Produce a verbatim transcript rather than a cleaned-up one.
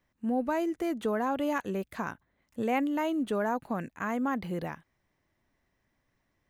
Mobile ᱛᱮ ᱡᱚᱲᱟᱣ ᱨᱮᱭᱟᱜ ᱞᱮᱠᱷᱟ ᱞᱮᱱᱰᱞᱟᱭᱤᱱ ᱡᱚᱲᱟᱣ ᱠᱷᱚᱱ ᱟᱭᱢᱟ ᱰᱷᱮᱨᱟ ᱾